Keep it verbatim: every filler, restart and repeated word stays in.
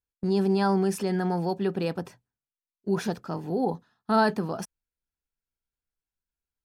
Не внял мысленному воплю препод. «Уж от кого, а от вас